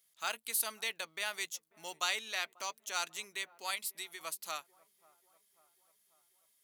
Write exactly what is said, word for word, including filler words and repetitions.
ਹਰ ਕਿਸਮ ਦੇ ਡੱਬਿਆਂ ਵਿੱਚ ਮੋਬਾਈਲ ਲੈਪਟਾਪ ਚਾਰਜਿੰਗ ਦੇ ਪੁਆਇੰਟਸ ਦੀ ਵਿਵਸਥਾ।